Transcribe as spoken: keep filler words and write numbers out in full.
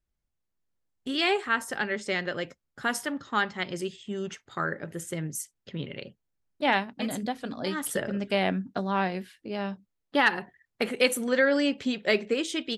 E A has to understand that like custom content is a huge part of the Sims community. Yeah, and, and definitely massive. Keeping the game alive. Yeah. Yeah. Like, it's literally people like they should be